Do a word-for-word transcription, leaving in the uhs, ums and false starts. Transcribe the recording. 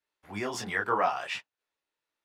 Wheels in your garage.